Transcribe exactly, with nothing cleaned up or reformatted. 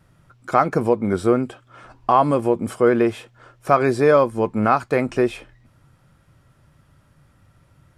Kranke wurden gesund, Arme wurden fröhlich, Pharisäer wurden nachdenklich.